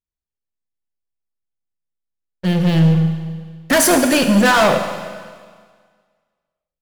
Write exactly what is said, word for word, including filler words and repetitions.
嗯哼，他说不定你知道，